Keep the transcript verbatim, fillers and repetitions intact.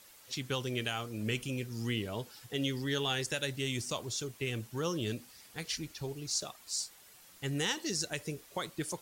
actually building it out and making it real, and you realize that idea you thought was so damn brilliant actually totally sucks. And that is, I think, quite difficult